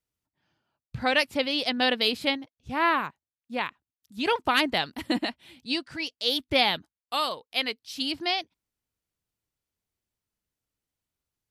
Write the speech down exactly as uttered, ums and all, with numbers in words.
Productivity and motivation. Yeah. Yeah. You don't find them. You create them. Oh, and achievement.